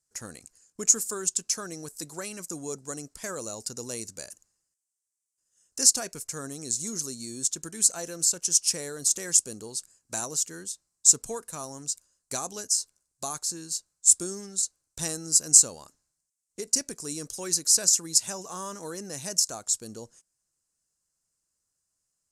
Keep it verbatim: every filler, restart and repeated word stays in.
turning, which refers to turning with the grain of the wood running parallel to the lathe bed. This type of turning is usually used to produce items such as chair and stair spindles, balusters, support columns, goblets, boxes, spoons, pens, and so on. It typically employs accessories held on or in the headstock spindle